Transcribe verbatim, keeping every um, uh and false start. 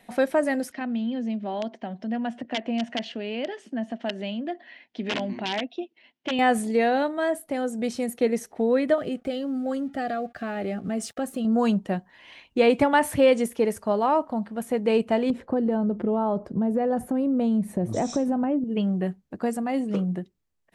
Foi fazendo os caminhos em volta, tal, então tem umas tem as cachoeiras nessa fazenda, que virou um Uhum. parque, tem as lhamas, tem os bichinhos que eles cuidam e tem muita araucária, mas tipo assim, muita. E aí tem umas redes que eles colocam que você deita ali e fica olhando para o alto, mas elas são imensas, é a Nossa. coisa mais linda, a coisa mais linda.